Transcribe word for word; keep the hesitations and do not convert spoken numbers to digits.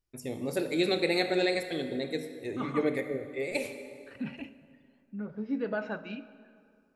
Sí, no sé, ellos no querían aprender en español, tenían que... Yo, yo me quedé como, ¿qué? No sé si te pasa a ti,